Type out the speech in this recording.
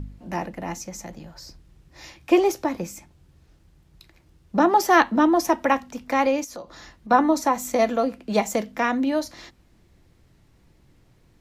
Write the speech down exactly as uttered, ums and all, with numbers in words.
dar gracias a Dios. ¿Qué les parece? Vamos a, vamos a practicar eso, vamos a hacerlo y hacer cambios.